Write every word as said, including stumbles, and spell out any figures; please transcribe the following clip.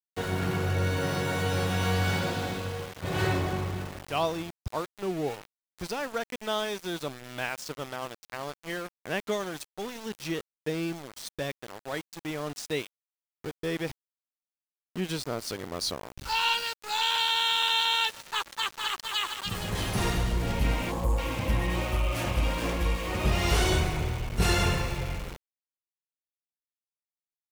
Dolly Parton Award. Because I recognize there's a massive amount of talent here, and that garners fully legit fame, respect, and a right to be on stage. But baby, you're just not singing my song.